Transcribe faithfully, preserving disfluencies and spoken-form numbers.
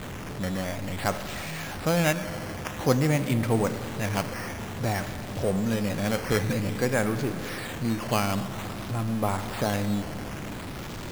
แน่ๆนะครับเพราะฉะนั้นคนที่เป็น introvert นะครับแบบผมเลยเนี่ยนะแบบเพื่อนเลยเนี่ยก็จะรู้สึกมีความลำบากใจ